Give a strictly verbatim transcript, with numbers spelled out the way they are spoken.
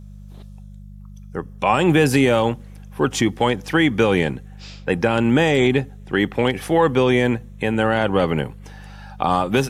They're buying Vizio for two point three billion dollars. They done made three point four billion dollars in their ad revenue. Uh, this